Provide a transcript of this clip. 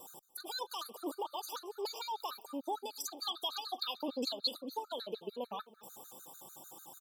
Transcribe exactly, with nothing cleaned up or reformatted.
ได้แต่คุณบอกว่าฉันไม่ได้แต่คุณพูดเนี่ยฉันอยากจะให้โอกาสคุณเดี๋ยวนี้คุณพูดเลยเดี๋ยวนี้เลยนะ